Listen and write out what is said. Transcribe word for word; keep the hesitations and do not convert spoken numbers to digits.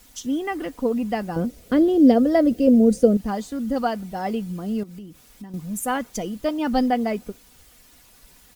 ಶ್ರೀನಗರಕ್ಕೆ ಹೋಗಿದ್ದಾಗ ಅಲ್ಲಿ ಲವಲವಿಕೆ ಮೂಡ್ಸೋಂಥ ಶುದ್ಧವಾದ ಗಾಳಿಗ್ ಮೈಯೊಡ್ಡಿ ನಂಗೆ ಹೊಸ ಚೈತನ್ಯ ಬಂದಂಗಾಯ್ತು.